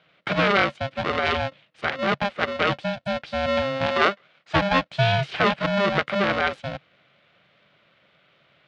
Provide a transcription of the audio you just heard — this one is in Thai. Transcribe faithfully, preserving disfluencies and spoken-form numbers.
ก็ดูแลสิทธิ์อะไรสามารถไปฟังได้ที่ อี พี นี้นะสำหรับที่ใช้ข้อมูลพัฒนาราศี